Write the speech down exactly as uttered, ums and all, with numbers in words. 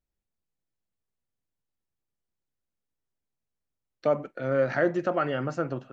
طب آه، الحاجات دي طبعا يعني مثلا انت